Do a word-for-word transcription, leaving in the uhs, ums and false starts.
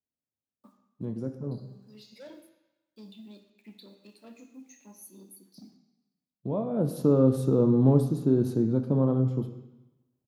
Exactement. Donc, je dirais c'est lui plutôt. Et toi, du coup, tu penses c'est c'est qui? Ouais, ouais, ça- ça- moi aussi, c'est c'est exactement la même chose.